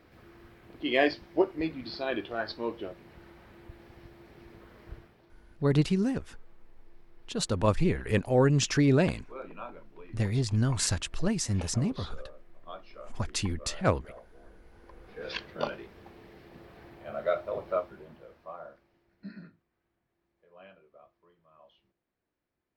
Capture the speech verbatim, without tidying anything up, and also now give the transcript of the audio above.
Okay, guys, what made you decide to try Smoke Junkie? Where did he live? Just above here, in Orange Tree Lane. Well, you're not gonna believe there is no such place in this neighborhood. What do you tell me? Yes, Trinity. And I got helicoptered into a fire. They landed about three miles